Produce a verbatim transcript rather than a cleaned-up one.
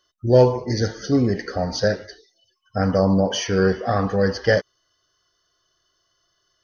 Love is a fluid concept, and I'm not sure if androids get